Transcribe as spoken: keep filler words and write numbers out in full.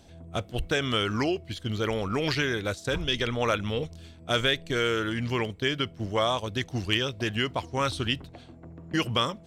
a pour thème l'eau, puisque nous allons longer la Seine, mais également l'Allemont, avec euh, une volonté de pouvoir découvrir des lieux parfois insolites, urbains,